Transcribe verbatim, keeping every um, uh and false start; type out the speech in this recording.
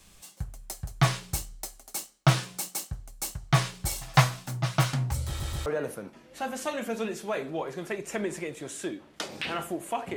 The elephant. So if a solar elephant's on its way, what? It's going to take you ten minutes to get into your suit. And I thought, fuck it.